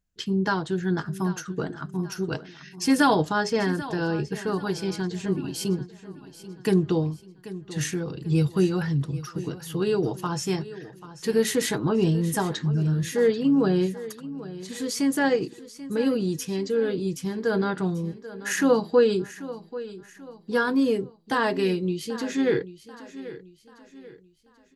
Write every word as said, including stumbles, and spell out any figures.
听到就是男方出轨，男方出轨。现在我发现的一个社会现象就是女性更多，就是也会有很多出轨。所以我发现这个是什么原因造成的呢？是因为就是现在没有以前，就是以前的那种社会压力带给女性，就是